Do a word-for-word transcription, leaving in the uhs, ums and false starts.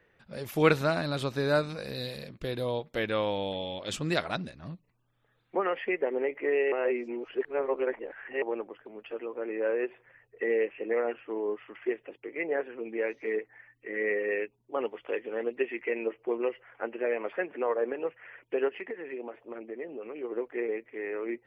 eh, fuerza en la sociedad, eh, pero pero es un día grande, ¿no? Bueno, sí, también hay que hay claro que eh, bueno, pues que muchas localidades eh, celebran su, sus fiestas pequeñas. Es un día que eh, bueno, pues tradicionalmente sí que en los pueblos antes había más gente, no, ahora hay menos, pero sí que se sigue más manteniendo, ¿no? Yo creo que, que hoy